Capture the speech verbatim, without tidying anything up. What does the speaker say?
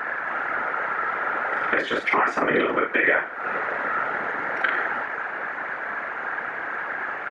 Let's just try something a little bit bigger.